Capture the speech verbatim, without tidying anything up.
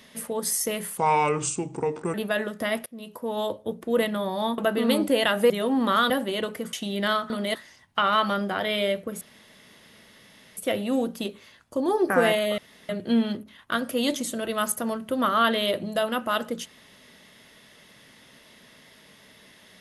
fosse falso proprio a livello tecnico oppure no, probabilmente era vero, ma era vero che Cina non era a mandare questi aiuti. Comunque, mm, anche io ci sono rimasta molto male. Da una parte ci